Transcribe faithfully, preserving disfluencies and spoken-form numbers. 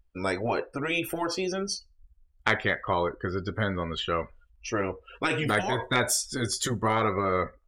like what, three, four seasons? I can't call it because it depends on the show. True. Like you, like fought- that's it's too broad of a